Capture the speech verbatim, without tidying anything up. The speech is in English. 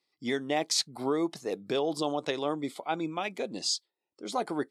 your next group that builds on what they learned before. I mean, my goodness, there's like a